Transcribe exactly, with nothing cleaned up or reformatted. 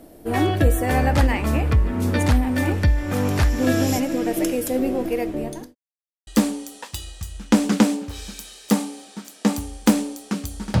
हम केसर वाला बनाएंगे। इसमें हमने दूध में मैंने थोड़ा सा केसर भी भिगो के रख दिया था।